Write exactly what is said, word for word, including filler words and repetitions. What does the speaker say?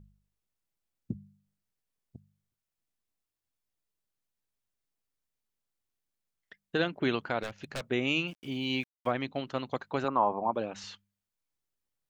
Tranquilo, cara. Fica bem e vai me contando qualquer coisa nova. Um abraço.